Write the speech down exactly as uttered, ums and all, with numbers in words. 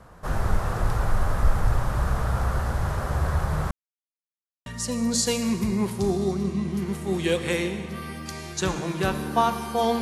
聲聲歡呼躍起，像紅日發放。